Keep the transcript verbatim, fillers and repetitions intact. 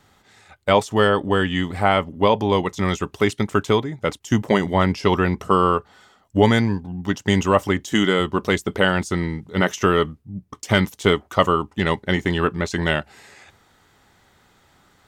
Elsewhere, where you have well below what's known as replacement fertility, that's two point one children per woman, which means roughly two to replace the parents and an extra tenth to cover, you know, anything you're missing there.